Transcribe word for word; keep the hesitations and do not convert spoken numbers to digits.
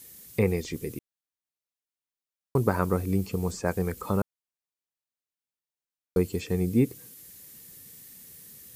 انرژی بدید. به همراه لینک مستقیم کانال که شنیدید